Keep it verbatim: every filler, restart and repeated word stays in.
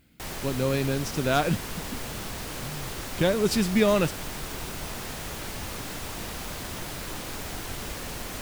What, no amens to that? Okay, let's just be honest.